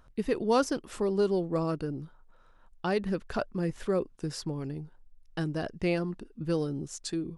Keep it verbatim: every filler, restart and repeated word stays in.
If it wasn't for little Rawdon, I'd have cut my throat this morning, and that damned villain's too.